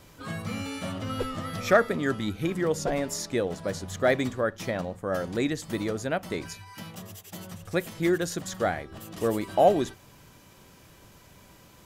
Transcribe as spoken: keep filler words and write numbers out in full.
Sharpen your behavioral science skills by subscribing to our channel for our latest videos and updates. Click here to subscribe, where we always